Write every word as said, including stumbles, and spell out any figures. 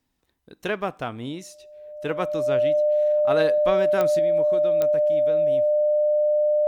Treba tam ísť, treba to zažiť, ale pamätám si mimochodom na taký veľmi